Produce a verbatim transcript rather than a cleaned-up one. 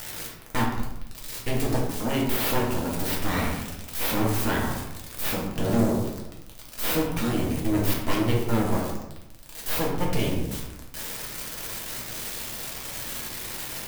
It is a great pleasure of the time so far, so blue, so green you would bend it over, so pretty.